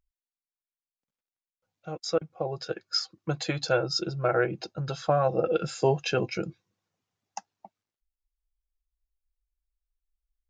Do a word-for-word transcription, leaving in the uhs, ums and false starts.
Outside politics, Matutes is married and a father of four children.